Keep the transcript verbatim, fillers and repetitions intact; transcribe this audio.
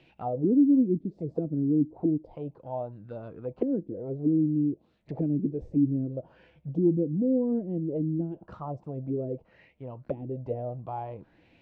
Uh, really, really interesting stuff and a really cool take on the, the character. It was really neat to kind of get to see him do a bit more and, and not constantly be like, you know, batted down by